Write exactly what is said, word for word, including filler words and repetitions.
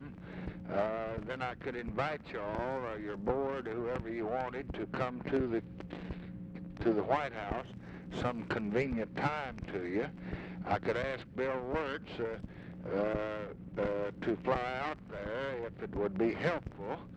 uh, then I could invite y'all or your board, whoever you wanted, to come to the to the White House some convenient time to you. I could ask Bill Wirtz uh, uh, uh, to fly out there if it would be helpful.